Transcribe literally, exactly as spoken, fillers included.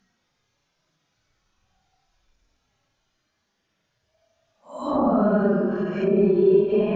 Jorge.